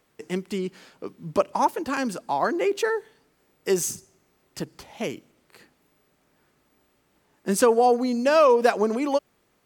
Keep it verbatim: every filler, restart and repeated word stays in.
empty, but oftentimes our nature is to take. And so while we know that when we look